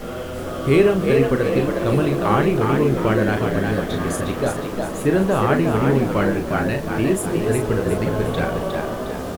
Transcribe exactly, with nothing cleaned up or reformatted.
ஹேராம் திரைப்படத்தில் கமலின் ஆடி வடிவமைப்பாளராக பணியாற்றிய சரிகா சிறந்த ஆடி வடிவமைப்பாளருக்கான தேசிய திரைப்பட விருதை பெற்றார்.